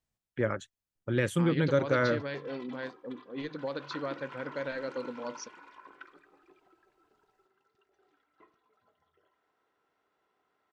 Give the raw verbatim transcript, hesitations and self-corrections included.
प्याज और लहसुन भी हाँ, ये अपने तो घर बहुत का अच्छी है। भाई भाई ये तो बहुत अच्छी बात है, घर का रहेगा तो तो बहुत सही।